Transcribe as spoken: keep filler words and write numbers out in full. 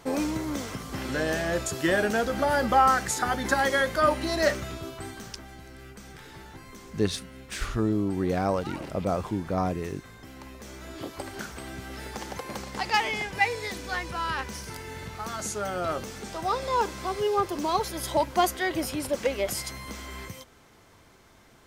Let's get another blind box. Hobby Tiger, go get it. This true reality about who God is. I got an Avengers blind box. Awesome. The one that I would probably want the most is Hulkbuster because he's the biggest.